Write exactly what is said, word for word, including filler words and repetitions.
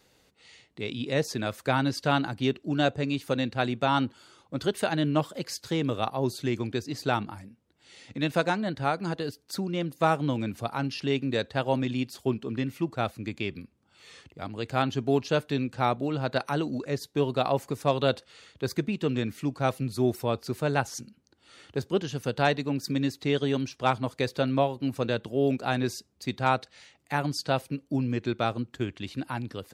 Der I S in Afghanistan agiert unabhängig von den Taliban und tritt für eine noch extremere Auslegung des Islam ein. In den vergangenen Tagen hatte es zunehmend Warnungen vor Anschlägen der Terrormiliz rund um den Flughafen gegeben. Die amerikanische Botschaft in Kabul hatte alle U S-Bürger aufgefordert, das Gebiet um den Flughafen sofort zu verlassen. Das britische Verteidigungsministerium sprach noch gestern Morgen von der Drohung eines, Zitat, ernsthaften, unmittelbaren, tödlichen Angriffes.